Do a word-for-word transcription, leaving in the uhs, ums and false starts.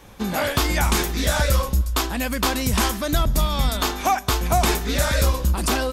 And everybody having a ball.